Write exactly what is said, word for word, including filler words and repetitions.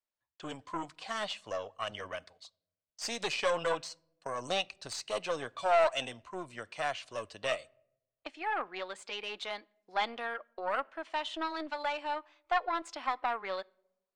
to improve cash flow on your rentals. See the show notes for a link to schedule your call and improve your cash flow today. If you're a real estate agent, lender, or professional in Vallejo that wants to help our real